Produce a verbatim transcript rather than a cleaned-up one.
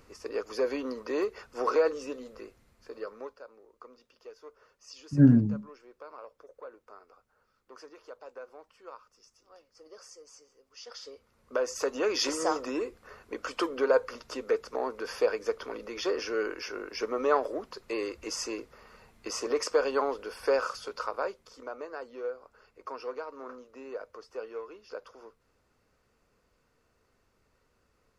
C'est-à-dire que vous avez une idée, vous réalisez l'idée. C'est-à-dire mot à mot. Comme dit Picasso, si je sais mmh. quel tableau je vais peindre, alors pourquoi le peindre? Donc ça veut dire qu'il n'y a pas d'aventure artistique. Ouais, ça veut dire que c'est, c'est, vous cherchez. Bah, c'est-à-dire que j'ai c'est une ça. idée, mais plutôt que de l'appliquer bêtement, de faire exactement l'idée que j'ai, je, je, je me mets en route et, et, c'est, et c'est l'expérience de faire ce travail qui m'amène ailleurs. Et quand je regarde mon idée a posteriori, je la trouve